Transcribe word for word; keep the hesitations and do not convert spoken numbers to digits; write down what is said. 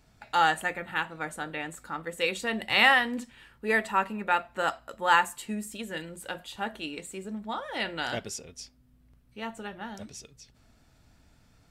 uh, second half of our Sundance conversation, and we are talking about the last two seasons of Chucky, season one. Episodes. Yeah, that's what I meant. Episodes.